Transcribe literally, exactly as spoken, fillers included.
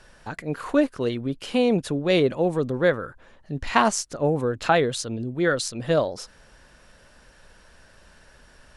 And quickly we came to wade over the river, and passed over tiresome and wearisome hills.